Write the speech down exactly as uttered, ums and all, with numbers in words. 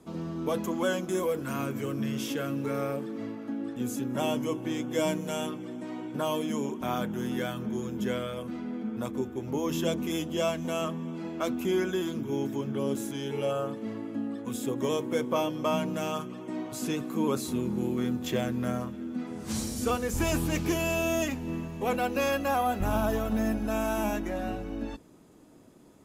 Watu wengi wanavyonishangaa jinsi navyopigana na huyu adui yangu njaa, na kukumbusha kijana, akili nguvu ndo silaha. Usogope, pambana, usiku asubuhi mchana. So nisisiki wananena wanayonenaga,